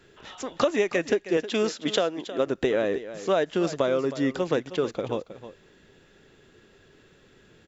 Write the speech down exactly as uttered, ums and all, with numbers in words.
So, cause you can ch you choose which one you want to take, right? So I choose biology, cause my teacher was quite hot.